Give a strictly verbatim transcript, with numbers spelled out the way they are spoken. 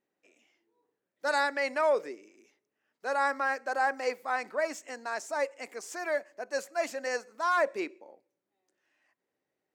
that I may know thee, that I might, that I may find grace in thy sight, and consider that this nation is thy people.